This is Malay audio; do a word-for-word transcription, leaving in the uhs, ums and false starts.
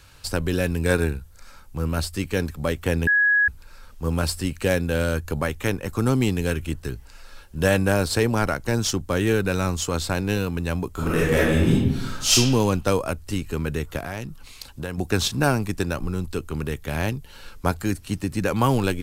stabilan negara, memastikan kebaikan negara, memastikan uh, kebaikan ekonomi negara kita. Dan uh, saya mengharapkan supaya dalam suasana menyambut kemerdekaan ini, semua orang tahu arti kemerdekaan, dan bukan senang kita nak menuntut kemerdekaan, maka kita tidak mahu lagi